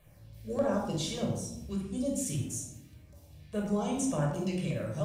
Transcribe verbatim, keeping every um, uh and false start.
Ward off the chills with heated seats. The blind spot indicator helps